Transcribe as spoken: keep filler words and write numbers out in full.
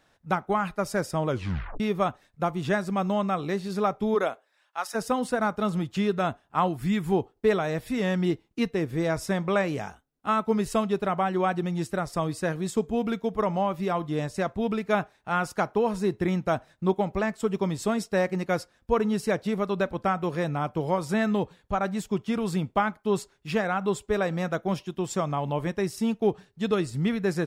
da quarta sessão legislativa da vigésima nona legislatura. A sessão será transmitida ao vivo pela F M e T V Assembleia. A Comissão de Trabalho, Administração e Serviço Público promove audiência pública às quatorze e trinta no Complexo de Comissões Técnicas, por iniciativa do deputado Renato Roseno, para discutir os impactos gerados pela Emenda Constitucional noventa e cinco de dois mil e dezenove.